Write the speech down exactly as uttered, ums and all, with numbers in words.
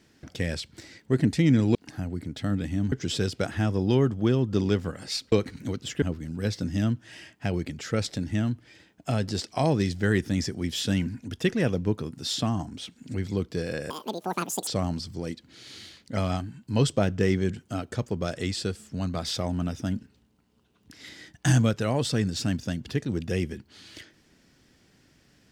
Cast. We're continuing to look how we can turn to Him. Scripture says about how the Lord will deliver us. Look what the Scripture, how we can rest in Him, how we can trust in Him. Uh, just all these very things that we've seen, particularly out of the book of the Psalms. We've looked at maybe four, five, or six Psalms of late. Uh, most by David, a couple by Asaph, one by Solomon, I think. Uh, but they're all saying the same thing, particularly with David.